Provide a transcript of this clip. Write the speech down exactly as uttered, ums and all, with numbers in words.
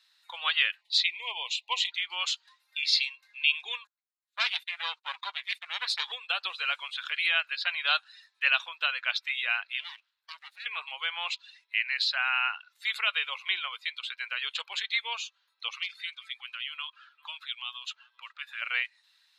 como ayer, sin nuevos positivos y sin ningún fallecido por COVID diecinueve, según datos de la Consejería de Sanidad de la Junta de Castilla y León. Es decir, nos movemos en esa cifra de dos mil novecientos setenta y ocho positivos, dos mil ciento cincuenta y uno confirmados por P C R